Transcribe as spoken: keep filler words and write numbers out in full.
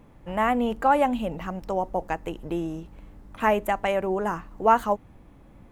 หน้านี้ก็ยังเห็นทำตัวปกติดีใครจะไปรู้ล่ะว่าเขา